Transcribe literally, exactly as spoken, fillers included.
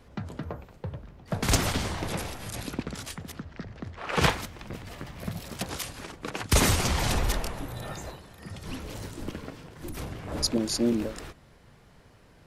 It's my Simba.